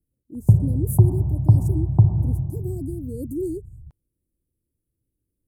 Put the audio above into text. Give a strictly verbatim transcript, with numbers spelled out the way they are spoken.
उष्णं सूर्यप्रकाशं पृष्ठभागे वेद्मि